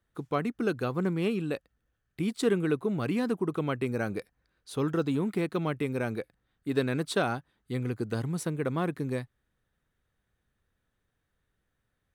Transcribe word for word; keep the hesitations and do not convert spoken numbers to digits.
படிப்புல கவனமே இல்ல, டீச்சருங்களுக்கும் மரியாதை குடுக்க மாட்டேங்கறாங்க, சொல்றதையும் கேக்க மாட்டேங்கறாங்க, இத நெனச்சா எங்களுக்கு தர்ம சங்கடமா இருக்குங்க.